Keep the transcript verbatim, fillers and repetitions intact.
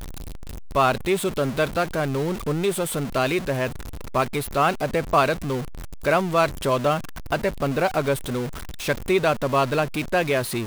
ਭਾਰਤੀ ਸੁਤੰਤਰਤਾ ਕਾਨੂੰਨ ਉੱਨੀ ਸੌ ਸੰਤਾਲੀ ਤਹਿਤ ਪਾਕਿਸਤਾਨ ਅਤੇ ਭਾਰਤ ਨੂੰ ਕ੍ਰਮਵਾਰ ਚੌਦਾਂ ਅਤੇ ਪੰਦਰਾਂ ਅਗਸਤ ਨੂੰ ਸ਼ਕਤੀ ਦਾ ਤਬਾਦਲਾ ਕੀਤਾ ਗਿਆ ਸੀ।